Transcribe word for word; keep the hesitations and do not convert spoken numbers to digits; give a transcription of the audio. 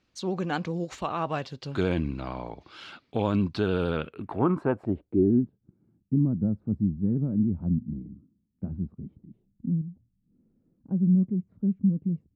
Sogenannte hochverarbeitete. Genau. Und äh, grundsätzlich gilt, immer das, was Sie selber in die Hand nehmen. Das ist richtig. Mhm. Also möglichst frisch, möglichst